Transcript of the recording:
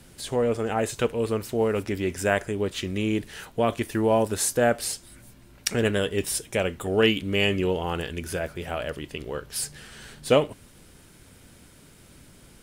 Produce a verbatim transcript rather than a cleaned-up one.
tutorials on the isotope ozone four. It'll give you exactly what you need, walk you through all the steps, and then it's got a great manual on it and exactly how everything works. So